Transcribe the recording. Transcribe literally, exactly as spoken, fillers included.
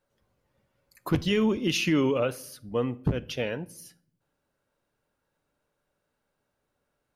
Could you issue us one perchance?